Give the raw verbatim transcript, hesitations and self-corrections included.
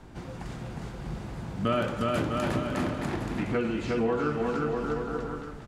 But, but, but, because it's shorter, order, order, order.